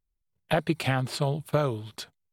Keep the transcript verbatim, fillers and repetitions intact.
Apicanthal fold.